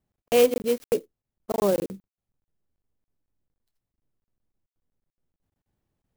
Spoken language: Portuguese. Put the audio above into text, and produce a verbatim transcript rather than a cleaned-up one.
Ele disse, oi.